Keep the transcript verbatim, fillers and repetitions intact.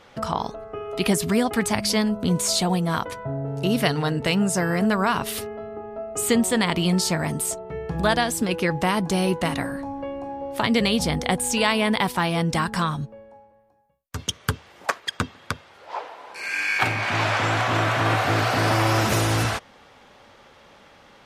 call. Because real protection means showing up, even when things are in the rough. Cincinnati Insurance. Let us make your bad day better. Find an agent at cinfin dot com.